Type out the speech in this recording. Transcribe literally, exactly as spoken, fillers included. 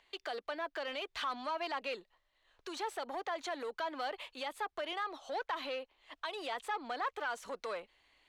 ही कल्पना करणे थांबवावे लागेल. तुझ्या सभोवतालच्या लोकांवर याचा परिणाम होत आहे आणि याचा मला त्रास होतोय.